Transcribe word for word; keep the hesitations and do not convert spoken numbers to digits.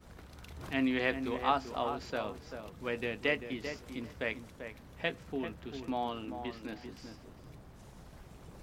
And we have to ask ourselves whether that is in fact helpful to small businesses.